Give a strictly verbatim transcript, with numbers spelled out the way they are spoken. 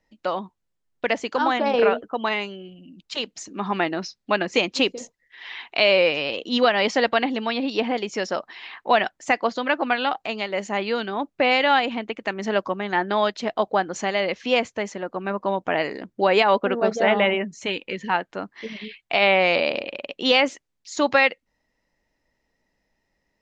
to- pero así Ah, como ok. en, ro- como en chips, más o menos. Bueno, sí, en Sí, sí. chips. Eh, y bueno, eso le pones limón y es delicioso. Bueno, se acostumbra a comerlo en el desayuno, pero hay gente que también se lo come en la noche o cuando sale de fiesta y se lo come como para el guayabo, El creo que ustedes le guayabo. dicen. Sí, exacto. Sí. Eh, y es súper